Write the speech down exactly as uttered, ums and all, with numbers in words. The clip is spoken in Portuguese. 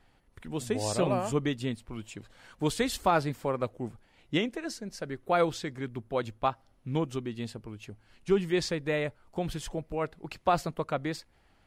Porque vocês Bora são lá. desobedientes produtivos. Vocês fazem fora da curva. E é interessante saber qual é o segredo do Podpah no Desobediência Produtiva. De onde veio essa ideia, como você se comporta, o que passa na tua cabeça.